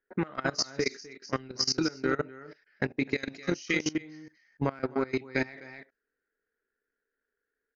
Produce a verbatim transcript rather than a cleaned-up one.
mass fixed on the cylinder and began pushing my way back